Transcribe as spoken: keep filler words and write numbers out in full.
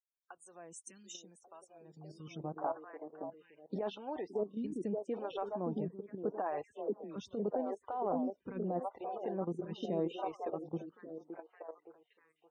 отзываясь тянущими спазмами внизу живота. Я жмурюсь, инстинктивно сжав ноги, пытаясь, во что бы то ни стало, прогнать стремительно возвращающееся возбуждение.